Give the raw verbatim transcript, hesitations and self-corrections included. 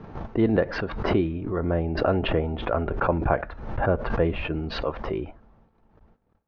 The index of T remains unchanged under compact perturbations of T.